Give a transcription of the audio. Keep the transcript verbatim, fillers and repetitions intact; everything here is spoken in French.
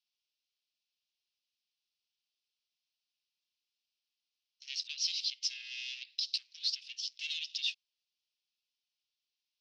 Des sportifs qui te qui te boostent en fait, qui te donnent envie de te